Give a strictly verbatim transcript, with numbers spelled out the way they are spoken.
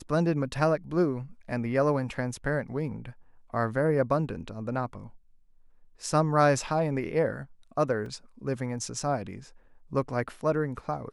Splendid metallic blue and the yellow and transparent winged are very abundant on the Napo. Some rise high in the air, others, living in societies, look like fluttering clouds.